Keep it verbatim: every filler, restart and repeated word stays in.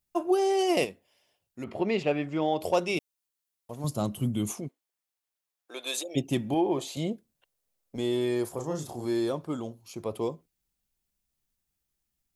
Ah ouais! Le premier je l'avais vu en trois D. Franchement, c'était un truc de fou. Le deuxième était beau aussi, mais franchement, j'ai trouvé un peu long. Je sais pas toi.